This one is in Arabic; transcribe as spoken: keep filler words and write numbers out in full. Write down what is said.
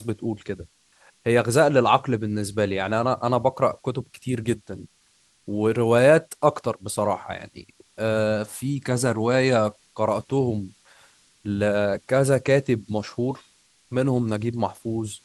بتقول كده. هي غذاء للعقل بالنسبة لي. يعني أنا أنا بقرأ كتب كتير جدا وروايات أكتر بصراحة. يعني آه في كذا رواية قرأتهم لكذا كاتب مشهور، منهم نجيب محفوظ،